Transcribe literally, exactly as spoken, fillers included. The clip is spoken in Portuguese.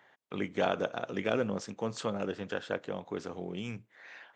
ligada a ligada não, assim, condicionada a gente achar que é uma coisa ruim,